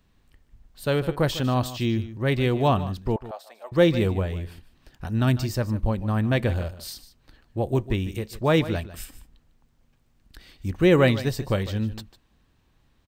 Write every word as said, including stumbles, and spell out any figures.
So if a question asked you, Radio one is broadcasting a radio wave at ninety-seven point nine megahertz, what would be its wavelength? You'd rearrange this equation